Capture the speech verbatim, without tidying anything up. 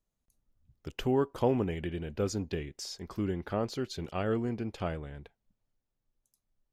The tour culminated in a dozen dates, including concerts in Ireland and Thailand.